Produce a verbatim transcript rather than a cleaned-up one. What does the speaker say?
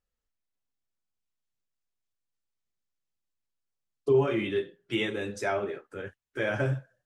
多余的别能交流，对对啊，